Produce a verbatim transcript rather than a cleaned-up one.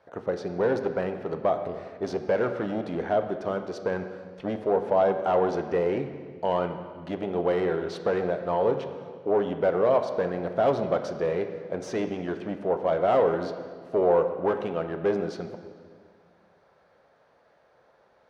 sacrificing. Where's the bang for the buck? Is it better for you? Do you have the time to spend three, four, five hours a day on giving away or spreading that knowledge? Or are you better off spending a thousand bucks a day and saving your three, four, five hours for working on your business and